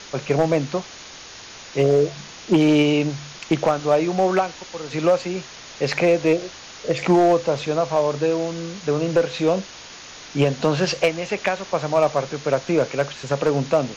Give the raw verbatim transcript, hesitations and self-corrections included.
cualquier momento. Eh, y, y cuando hay humo blanco, por decirlo así, es que, de, es que hubo votación a favor de, un, de una inversión, y entonces en ese caso pasamos a la parte operativa, que es la que usted está preguntando.